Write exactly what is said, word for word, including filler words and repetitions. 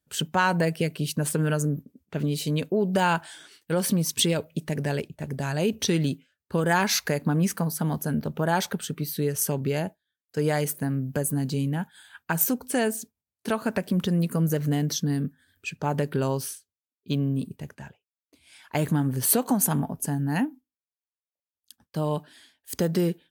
przypadek jakiś, następnym razem pewnie się nie uda, los mi sprzyjał i tak dalej, i tak dalej. Czyli porażkę, jak mam niską samoocenę, to porażkę przypisuję sobie, to ja jestem beznadziejna, a sukces trochę takim czynnikom zewnętrznym, przypadek, los, inni i tak dalej. A jak mam wysoką samoocenę, to wtedy